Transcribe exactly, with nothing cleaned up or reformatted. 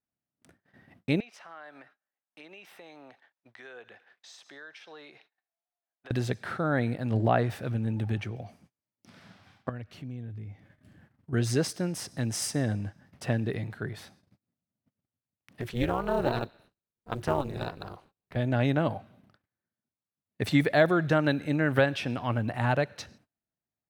Anytime anything good spiritually that is occurring in the life of an individual or in a community, resistance and sin tend to increase. If you don't know that, I'm telling you that now. Okay, now you know. If you've ever done an intervention on an addict,